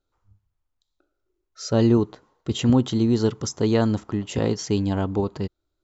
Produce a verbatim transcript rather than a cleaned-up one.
салют почему телевизор постоянно включается и не работает